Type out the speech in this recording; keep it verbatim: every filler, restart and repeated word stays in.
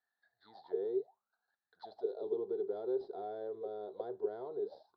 He's Jay. Just a, a little bit about us. I'm uh, my brown is